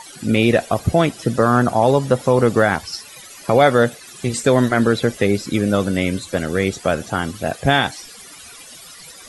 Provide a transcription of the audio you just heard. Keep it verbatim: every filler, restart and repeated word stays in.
made a point to burn all of the photographs. However, he still remembers her face even though the name's been erased by the time that passed.